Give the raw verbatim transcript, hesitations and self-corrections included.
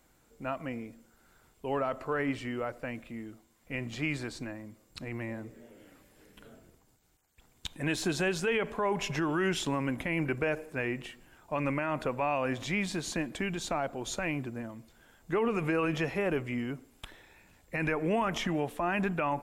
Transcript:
not me. Lord, I praise you. I thank you. In Jesus' name, amen. And it says, as they approached Jerusalem and came to Bethphage on the Mount of Olives, Jesus sent two disciples, saying to them, go to the village ahead of you, and at once you will find a donkey